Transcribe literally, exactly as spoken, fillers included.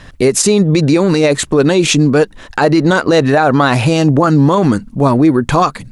It seemed to be the only explanation, but I did not let it out of my hand one moment while we were talking.